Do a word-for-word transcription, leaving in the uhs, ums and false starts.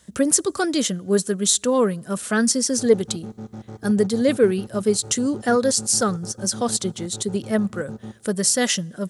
The principal condition was the restoring of Francis's liberty and the delivery of his two eldest sons as hostages to the emperor for the cession of